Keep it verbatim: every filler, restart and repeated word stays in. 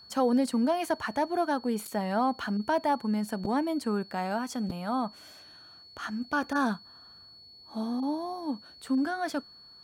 저 오늘 종강에서 바다 보러 가고 있어요. 밤바다 보면서 뭐 하면 좋을까요? 하셨네요. 밤바다. 어, 종강하셨,